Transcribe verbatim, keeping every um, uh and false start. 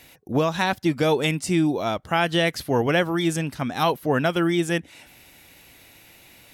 will have to go into uh, projects for whatever reason, come out for another reason.